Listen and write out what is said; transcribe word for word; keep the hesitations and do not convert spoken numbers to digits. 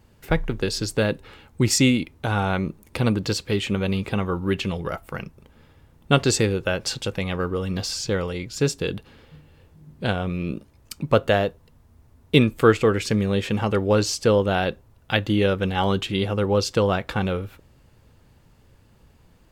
The effect of this is that we see um, kind of the dissipation of any kind of original referent. Not to say that, that such a thing ever really necessarily existed, um, but that in first order simulation, how there was still that idea of analogy, how there was still that kind of